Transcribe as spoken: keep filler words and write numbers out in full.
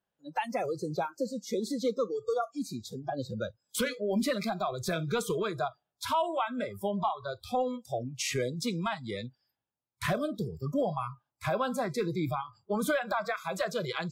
可能单价也会增加，这是全世界各国都要一起承担的成本。所以我们现在看到了整个所谓的超完美风暴的通膨全境蔓延，台湾躲得过吗？台湾在这个地方，我们虽然大家还在这里安